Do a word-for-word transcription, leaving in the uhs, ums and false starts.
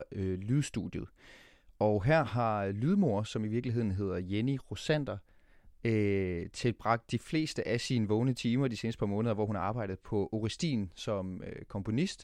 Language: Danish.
øh, Lydstudiet. Og her har Lydmor, som i virkeligheden hedder Jenny Rosander, øh, tilbragt de fleste af sine vågne timer de seneste par måneder, hvor hun har arbejdet på Orestin som øh, komponist.